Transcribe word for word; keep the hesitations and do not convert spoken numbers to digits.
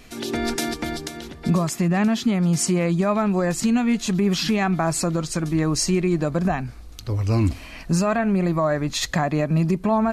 Gosti današnje emisije Jovan Vujasinović, bivši ambasador Srbije u Siriji. Dobar dan. Dobar dan. Zoran Milivojević, karijerni diplomat